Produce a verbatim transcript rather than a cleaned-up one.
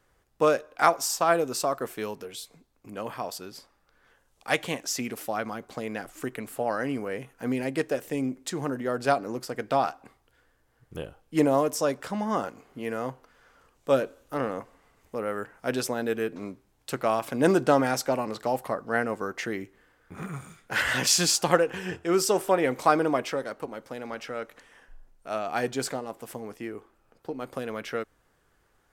But outside of the soccer field, there's no houses. I can't see to fly my plane that freaking far anyway. I mean, I get that thing two hundred yards out and it looks like a dot. Yeah. You know, it's like, come on, you know. But, I don't know. Whatever. I just landed it and took off. And then the dumbass got on his golf cart and ran over a tree. I just started. It was so funny. I'm climbing in my truck. I put my plane in my truck. Uh, I had just gotten off the phone with you. Put my plane in my truck.